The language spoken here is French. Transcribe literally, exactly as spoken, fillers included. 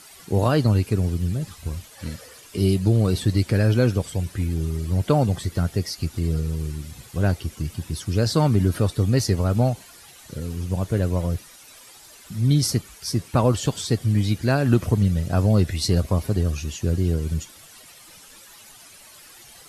aux rails dans lesquels on veut nous mettre, quoi. Mmh. Et bon, et ce décalage-là, je le ressens depuis euh, longtemps, donc c'était un texte qui était, euh, voilà, qui était, qui était sous-jacent. Mais le First of May, c'est vraiment, euh, je me rappelle avoir euh, mis cette, cette parole sur cette musique-là le premier mai, avant, et puis c'est la première fois d'ailleurs que je suis allé, euh,